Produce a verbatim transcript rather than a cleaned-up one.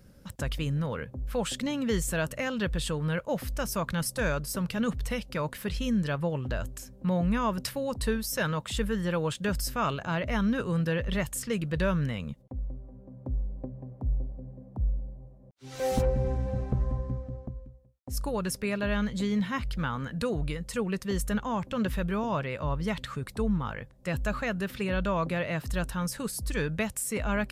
kvinnor. Forskning visar att äldre personer ofta saknar stöd som kan upptäcka och förhindra våldet. Många av tvåtusen och tjugofyra års dödsfall är ännu under rättslig bedömning. Skådespelaren Gene Hackman dog troligtvis den artonde februari av hjärtsjukdomar. Detta skedde flera dagar efter att hans hustru Betsy Arquette